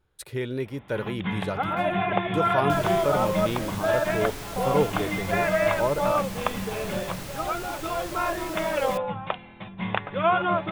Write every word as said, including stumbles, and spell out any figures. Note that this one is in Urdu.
کھیلنے کی ترغیب دی جاتی تھی جو خواندگی پر مبنی مہارت کو فروغ دیتے ہیں اور